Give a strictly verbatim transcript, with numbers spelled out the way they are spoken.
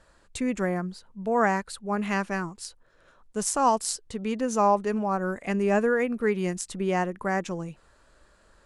two drams, borax, one half ounce. The salts to be dissolved in water and the other ingredients to be added gradually.